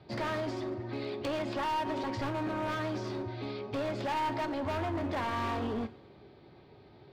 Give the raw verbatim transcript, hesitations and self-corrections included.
Skies, this love is like sun on the rise. This love got me rolling the dice.